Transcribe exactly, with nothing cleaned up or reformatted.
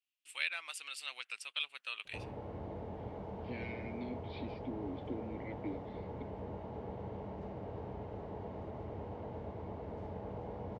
fuera, más o menos una vuelta al Zócalo, fue todo lo que hice. Ya, no, pues sí, estuvo, estuvo muy rápido.